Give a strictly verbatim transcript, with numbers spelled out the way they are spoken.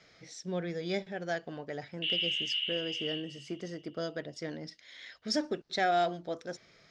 Es mórbido y es verdad como que la gente que sí sufre de obesidad necesita ese tipo de operaciones. Justo escuchaba un podcast